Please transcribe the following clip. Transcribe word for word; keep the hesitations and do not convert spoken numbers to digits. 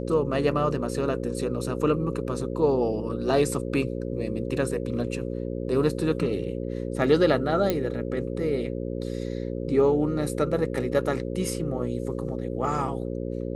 esto me ha llamado demasiado la atención. O sea, fue lo mismo que pasó con Lies of P, Mentiras de Pinocho, de un estudio que salió de la nada y de repente dio un estándar de calidad altísimo y fue como de wow.